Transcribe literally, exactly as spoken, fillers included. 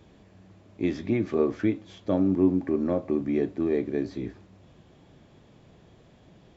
is give a fit some room to not to be a too aggressive